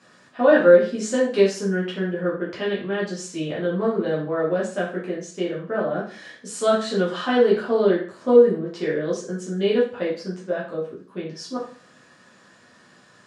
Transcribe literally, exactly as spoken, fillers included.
However, he sent gifts in return to Her Britannic Majesty, and among them were a West African state umbrella, a selection of highly colored clothing materials, and some native pipes and tobacco for the Queen to smoke.